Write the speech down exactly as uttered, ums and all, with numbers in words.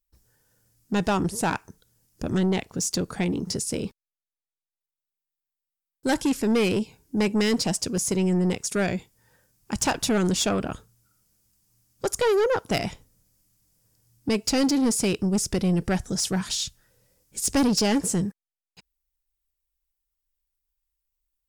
My bum sat, but my neck was still craning to see. Lucky for me, Meg Manchester was sitting in the next row. I tapped her on the shoulder. "What's going on up there?" Meg turned in her seat and whispered in a breathless rush, "It's Betty Jansen."